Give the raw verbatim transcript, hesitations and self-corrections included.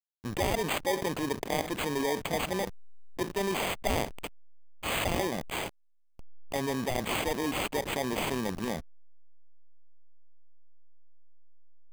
God had spoken through the prophets in the Old Testament, but then he stopped. Silence. And then God suddenly steps on the scene again.